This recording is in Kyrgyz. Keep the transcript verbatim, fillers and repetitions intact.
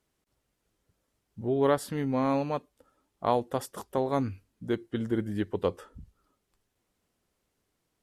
Бул расмий маалымат, ал тастыкталган, — деп билдирди депутат.